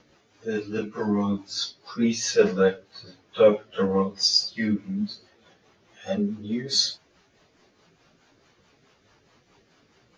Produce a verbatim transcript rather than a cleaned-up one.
Liberals pre-select doctoral students and use